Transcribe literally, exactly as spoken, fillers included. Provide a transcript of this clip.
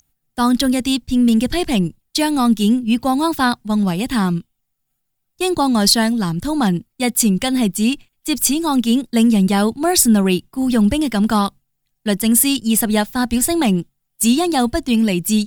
當中一啲片面嘅批評，將案件與國安法混為一談。英國外相藍韜文日前更係指，接此案件令人有 mercenary 僱傭兵嘅感覺。律政司二十日發表聲明，指因有不斷嚟自